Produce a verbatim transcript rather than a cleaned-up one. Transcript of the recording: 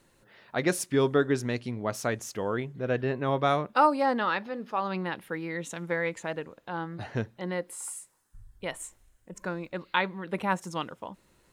I guess Spielberg was making West Side Story that I didn't know about. Oh, yeah, no, I've been following that for years. I'm very excited. Um, and it's, yes, it's going, it, I, the cast is wonderful.